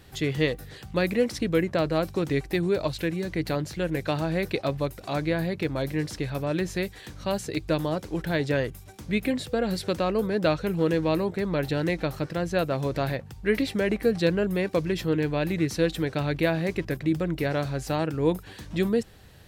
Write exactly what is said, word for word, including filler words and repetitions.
हैं। माइग्रेंट्स की बड़ी तादाद को देखते हुए ऑस्ट्रेलिया के चांसलर ने कहा है कि अब वक्त आ गया है कि माइग्रेंट्स के हवाले से खास इक़दामात उठाए जाएं। वीकेंड्स पर अस्पतालों में दाखिल होने वालों के मर जाने का खतरा ज्यादा होता है। ब्रिटिश मेडिकल जर्नल में पब्लिश होने वाली रिसर्च में कहा गया है कि तकरीबन ग्यारह हजार लोग जुम्मे